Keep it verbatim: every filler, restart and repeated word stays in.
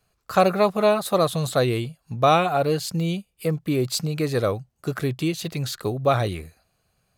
खारग्राफोरा सरासनस्रायै बा आरो स्नि एमपिएचनि गेजेराव गोख्रैथि सेटिंसखौ बाहायो।